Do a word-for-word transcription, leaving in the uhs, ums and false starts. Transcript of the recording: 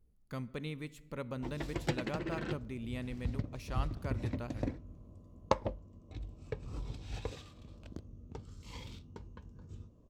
Company ਵਿੱਚ ਪ੍ਰਬੰਧਨ ਵਿੱਚ ਲਗਾਤਾਰ ਤਬਦੀਲੀਆਂ ਨੇ ਮੈਨੂੰ ਅਸ਼ਾਂਤ ਕਰ ਦਿੱਤਾ ਹੈ।